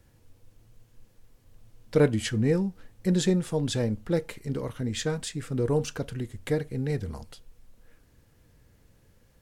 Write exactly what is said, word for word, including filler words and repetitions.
Traditioneel in de zin van zijn plek in de organisatie van de Rooms-Katholieke Kerk in Nederland.